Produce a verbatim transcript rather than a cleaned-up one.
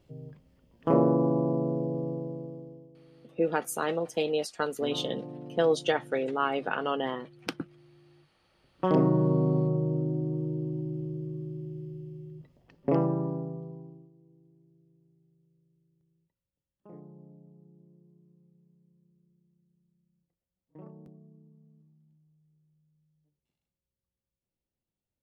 Who had simultaneous translation, kills Jeffrey live and on air.